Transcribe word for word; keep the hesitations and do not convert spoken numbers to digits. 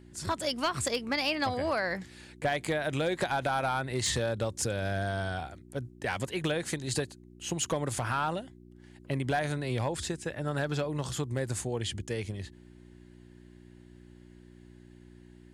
Schat, ik wacht. Ik ben een en al okay. hoor. Kijk, uh, het leuke daaraan is uh, dat... Uh, wat, ja, wat ik leuk vind is dat soms komen er verhalen... en die blijven dan in je hoofd zitten... en dan hebben ze ook nog een soort metaforische betekenis.